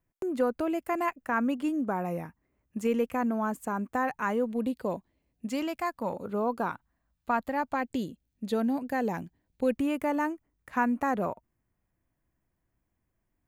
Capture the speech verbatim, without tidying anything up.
ᱤᱧ ᱡᱚᱛᱚ ᱞᱮᱠᱟᱱᱟᱜ ᱠᱟᱹᱢᱤᱜᱤᱧ ᱵᱟᱲᱟᱭᱟ, ᱡᱮᱞᱮᱠᱟ ᱱᱚᱣᱟ ᱥᱟᱱᱛᱟᱲ ᱟᱭᱚ ᱵᱩᱰᱤᱠᱚ ᱡᱮᱞᱮᱠᱟ ᱠᱚ ᱨᱚᱜᱼᱟ, ᱯᱟᱛᱲᱟ ᱯᱟᱹᱴᱤ, ᱡᱚᱱᱚᱜ ᱜᱟᱞᱟᱝ, ᱯᱟᱹᱴᱭᱟᱹ ᱜᱟᱞᱟᱝ, ᱠᱷᱟᱱᱛᱟ ᱨᱚᱜ᱾